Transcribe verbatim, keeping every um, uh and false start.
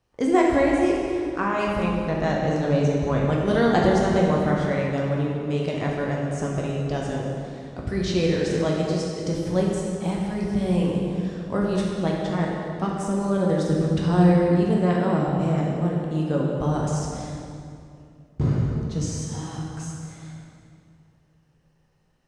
Isn't that crazy? I think that that is an amazing point. Like, literally, there's nothing more frustrating than when you make an effort and then somebody doesn't appreciate it, or so, like, it just it deflates everything. Or if you, like, try to fuck someone and they're just like, I'm tired, even that, oh man, what an ego bust. Just